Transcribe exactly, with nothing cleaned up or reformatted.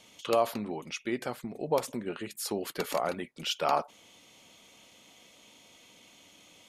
Strafen wurden später vom Obersten Gerichtshof der Vereinigten Staaten